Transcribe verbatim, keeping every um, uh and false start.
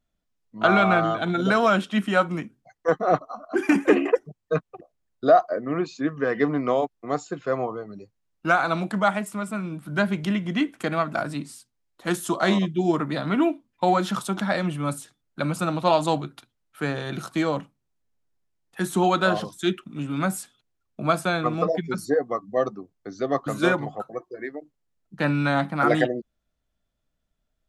قال له انا ما انا اللواء شريف يا ابني. لا، نور الشريف بيعجبني ان هو ممثل فاهم هو بيعمل ايه. لا انا ممكن بقى احس مثلا في ده في الجيل الجديد كريم عبد العزيز، تحسه اي اه. دور بيعمله هو دي شخصيته الحقيقيه مش بيمثل. لما مثلا لما طلع ظابط في الاختيار، تحسه هو ده اه، شخصيته مش بيمثل. ومثلا كان طلع ممكن في بس الزئبق برضه، في الزئبق كان ضابط الزئبق مخابرات تقريبا. كان كان ولا عميل. كان